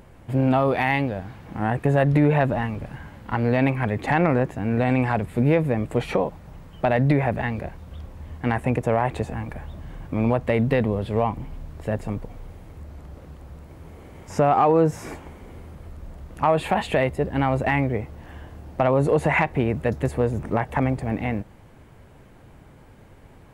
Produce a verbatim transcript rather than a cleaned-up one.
No anger, all right? Because I do have anger. I'm learning how to channel it and learning how to forgive them for sure. But I do have anger. And I think it's a righteous anger. I mean, what they did was wrong. It's that simple. So I was, I was frustrated and I was angry. But I was also happy that this was like coming to an end.